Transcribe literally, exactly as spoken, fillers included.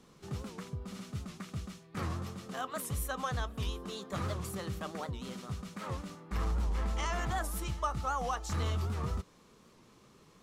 I'ma see someone a beat beat up themselves from one day, you know. And we just sit back and watch them.